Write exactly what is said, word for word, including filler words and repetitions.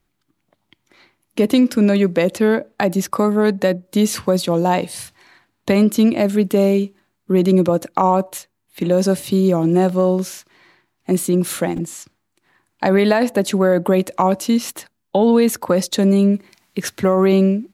Getting to know you better, I discovered that this was your life. Painting every day, reading about art, philosophy or novels, and seeing friends. I realized that you were a great artist, always questioning, exploring,